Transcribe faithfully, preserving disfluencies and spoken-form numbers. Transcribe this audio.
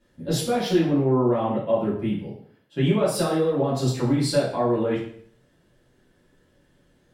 especially when we're around other people. So U S Cellular wants us to reset our relationship